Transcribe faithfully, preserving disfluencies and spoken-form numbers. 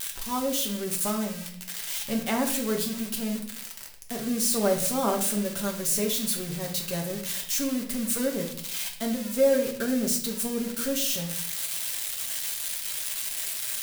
polished and refined, and afterward he became, at least so I thought from the conversations we had together, truly converted, and a very earnest, devoted Christian.